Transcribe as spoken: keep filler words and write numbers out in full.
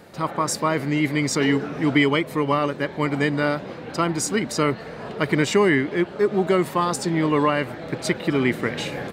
Half past five in the evening, so you, you'll be awake for a while at that point, and then uh, time to sleep. So I can assure you, it, it will go fast and you'll arrive particularly fresh.